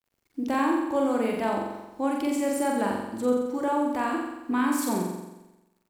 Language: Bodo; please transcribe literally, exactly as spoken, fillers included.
दा कल'रेद'आव हर गेजेर जाब्ला ज'धपुराव दा मा सम?